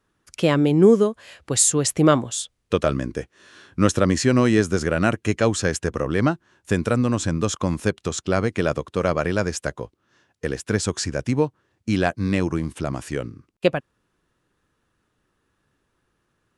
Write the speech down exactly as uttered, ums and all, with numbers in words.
que a menudo pues subestimamos. Totalmente. Nuestra misión hoy es desgranar qué causa este problema, centrándonos en dos conceptos clave que la doctora Varela destacó: el estrés oxidativo y la neuroinflamación. ¿Qué